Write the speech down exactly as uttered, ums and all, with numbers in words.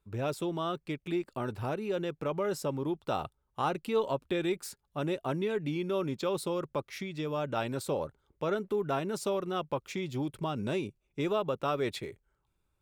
અભ્યાસોમાં, કેટલીક અણધારી અને પ્રબળ સમરુપતા આર્કીયોપ્ટેરીક્સ અને અન્ય ડિઈનોનિચોસૌર પક્ષી જેવા ડાયનોસોર, પરંતુ ડાયનાસોરના પક્ષી જૂથમાં નહીં, એવા બતાવે છે.